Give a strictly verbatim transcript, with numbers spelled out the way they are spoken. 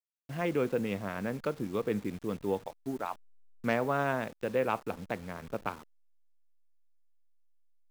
ให้โดยเสน่หานั้นก็ถือว่าเป็นสินส่วนตัวของผู้รับแม้ว่าจะได้รับหลังแต่งงานก็ตาม